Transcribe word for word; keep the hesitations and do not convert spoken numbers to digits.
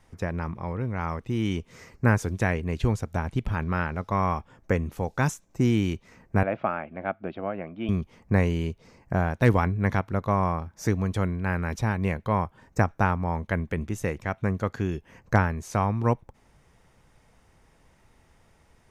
จะนำเอาเรื่องราวที่น่าสนใจในช่วงสัปดาห์ที่ผ่านมาแล้วก็เป็นโฟกัสที่หลายๆฝ่ายนะครับโดยเฉพาะอย่างยิ่งในไต้หวันนะครับแล้วก็สื่อมวลชนนานาชาติเนี่ยก็จับตามองกันเป็นพิเศษครับนั่นก็คือการซ้อมรบ